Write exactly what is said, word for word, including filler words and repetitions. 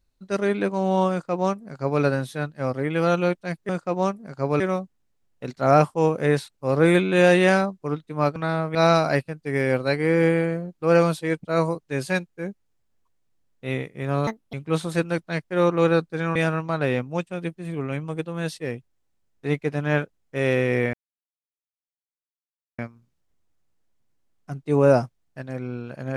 terrible como en Japón. En Japón la atención es horrible para los extranjeros. En Japón, en Japón el trabajo es horrible allá. Por último, acá una- acá hay gente que de verdad que logra conseguir trabajo decente. Eh, y no- incluso siendo extranjero logra tener una vida normal. Y es mucho más difícil, lo mismo que tú me decías. Tienes que tener eh, antigüedad en el, en el